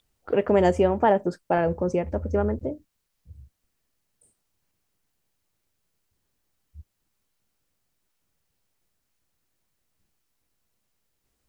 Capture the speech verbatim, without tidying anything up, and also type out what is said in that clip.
recomendación para tus, para un concierto próximamente?